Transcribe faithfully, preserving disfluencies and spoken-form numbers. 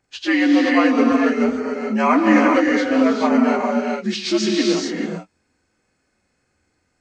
ചെയ്യുന്നതുമായി ബന്ധപ്പെട്ട് ഞാൻ നേരിട്ട പ്രശ്നങ്ങൾ പറഞ്ഞാൽ വിശ്വസിക്കില്ല.